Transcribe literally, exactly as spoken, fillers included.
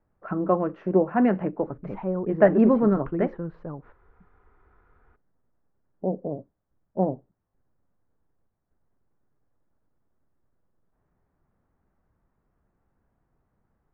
관광을 주로 하면 될 것 같아. 일단 이 부분은 어때? 어, 어, 어.